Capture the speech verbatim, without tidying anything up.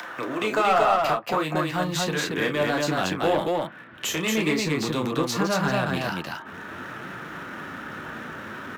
우리가, 우리가 겪고 있는 현실을 외면하지 말고, 말고 주님이 계신 무덤으로 찾아가야 합니다.